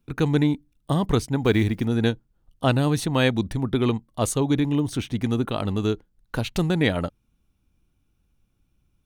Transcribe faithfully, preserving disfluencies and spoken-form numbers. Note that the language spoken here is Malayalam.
കമ്പനി ആ പ്രശ്നം പരിഹരിക്കുന്നതിന് അനാവശ്യമായ ബുദ്ധിമുട്ടുകളും അസൗകര്യങ്ങളും സൃഷ്ടിക്കുന്നത് കാണുന്നത് കഷ്ടം തന്നെയാണ്.